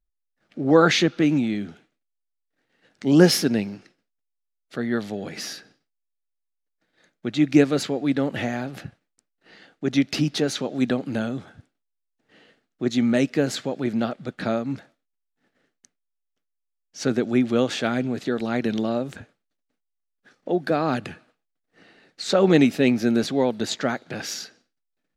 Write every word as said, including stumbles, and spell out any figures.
worshiping you, listening for your voice. Would you give us what we don't have? Would you teach us what we don't know? Would you make us what we've not become so that we will shine with your light and love? Oh God, so many things in this world distract us